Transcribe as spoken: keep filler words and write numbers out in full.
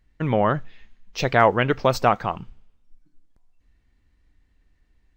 learn more, check out render plus dot com.